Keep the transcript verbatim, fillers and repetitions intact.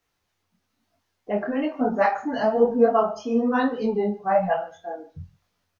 Der König von Sachsen erhob hierauf Thielmann in den Freiherrenstand.